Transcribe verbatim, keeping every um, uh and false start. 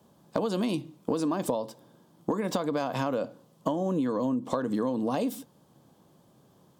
That wasn't me. It wasn't my fault. We're going to talk about how to own your own part of your own life.